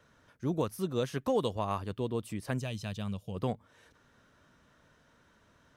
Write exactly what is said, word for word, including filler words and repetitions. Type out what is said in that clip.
如果资格是够的话，就多多去参加一下这样的活动。